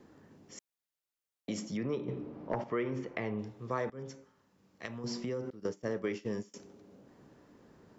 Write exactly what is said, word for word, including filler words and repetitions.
its unique offerings and vibrant atmosphere to the celebrations